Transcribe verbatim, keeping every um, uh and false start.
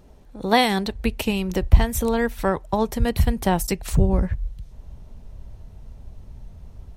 Land became the penciler for Ultimate Fantastic Four.